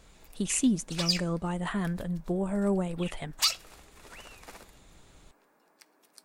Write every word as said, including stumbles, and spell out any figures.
He seized the young girl by the hand and bore her away with him.